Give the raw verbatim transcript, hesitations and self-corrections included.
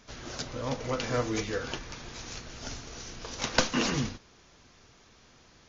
Well, what have we here?